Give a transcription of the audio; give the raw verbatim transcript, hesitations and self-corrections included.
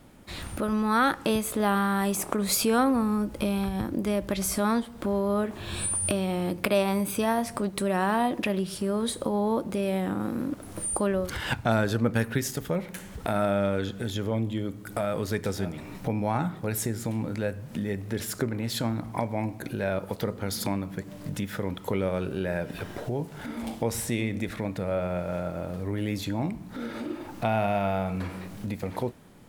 Pour moi, es la exclusión eh, de personas por eh, creencias culturales, religieuses ou de um, color. Uh, je m'appelle Christopher. Uh, je vis uh, aux États-Unis. Pour moi, racisme, la, la discrimination avant l'autre personne avec différentes couleurs de peau, aussi différentes uh, religions, uh, différentes cultures.